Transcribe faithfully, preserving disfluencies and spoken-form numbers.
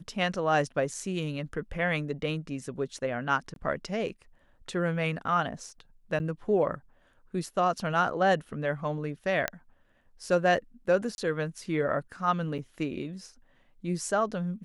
tantalized by seeing and preparing the dainties of which they are not to partake, to remain honest, than the poor, whose thoughts are not led from their homely fare, so that, though the servants here are commonly thieves, you seldom